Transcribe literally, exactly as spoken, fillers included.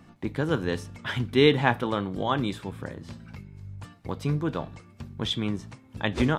Because of this, I did have to learn one useful phrase, 我听不懂, which means I do not